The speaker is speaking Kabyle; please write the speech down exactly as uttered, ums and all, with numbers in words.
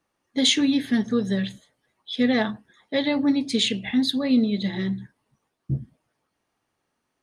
D acu yifen tudert? Kra, ala win i tt-icebbḥen s wayen yelhan.